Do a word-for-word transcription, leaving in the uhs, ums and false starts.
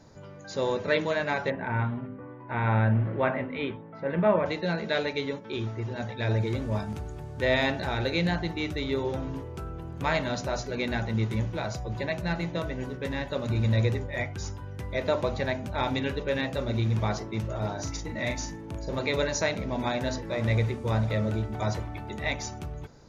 So, try muna natin ang uh, one and eight. So, halimbawa, dito natin ilalagay yung eight. Dito natin ilalagay yung one. Then, uh, lagay natin dito yung minus, tapos lagay natin dito yung plus. Pag connect natin ito, minultiply na ito, magiging negative x. Ito, pag uh, minultiply na ito, magiging positive uh, sixteen x. So, mag-iba ng sign, ima-minus, ito ay negative one, kaya magiging positive fifteen x.